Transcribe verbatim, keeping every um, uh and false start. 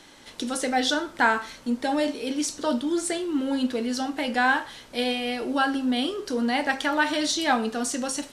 que você vai jantar. Então ele, eles produzem muito, eles vão pegar é, o alimento, né, daquela região. Então se você